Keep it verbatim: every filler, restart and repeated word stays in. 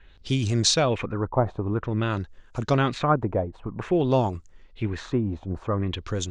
He himself, at the request of the little man, had gone outside the gates, but before long he was seized and thrown into prison.